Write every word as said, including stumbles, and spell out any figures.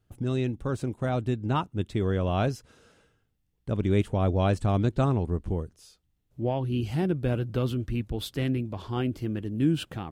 million person crowd did not materialize. W H Y Y's Tom McDonald reports. While he had about a dozen people standing behind him at a news conference,